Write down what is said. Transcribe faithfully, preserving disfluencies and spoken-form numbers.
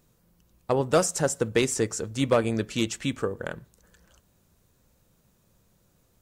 I will thus test the basics of debugging the P H P program.